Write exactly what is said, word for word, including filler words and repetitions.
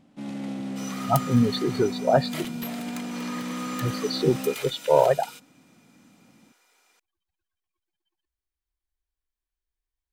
Nothing is as elastic as the silk of the spider.